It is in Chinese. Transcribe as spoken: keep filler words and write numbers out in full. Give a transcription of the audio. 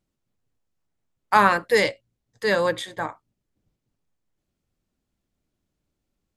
啊，对对，我知道。